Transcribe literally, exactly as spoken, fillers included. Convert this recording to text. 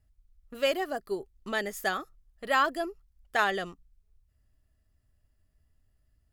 వెఱవకు మనసా రాగం తాళం